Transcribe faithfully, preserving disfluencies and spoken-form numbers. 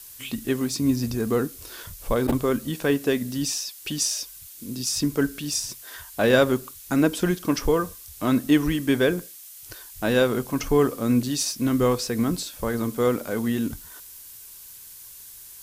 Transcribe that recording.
everything is editable. For example, if I take this piece, this simple piece, I have a, an absolute control on every bevel. I have a control on this number of segments. For example, I will